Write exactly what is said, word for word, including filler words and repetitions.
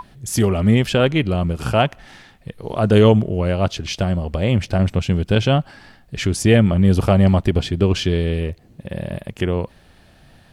שיא עולמי אפשר להגיד, למרחק, עד היום הוא היה רץ של שתיים ארבעים, שתיים שלושים ותשע, שהוא סיים, אני זוכר, אני אמרתי בשידור ש... כאילו,